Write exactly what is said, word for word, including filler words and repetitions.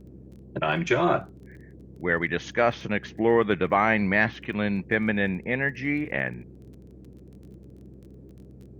And I'm John, where we discuss and explore the divine masculine, feminine energy and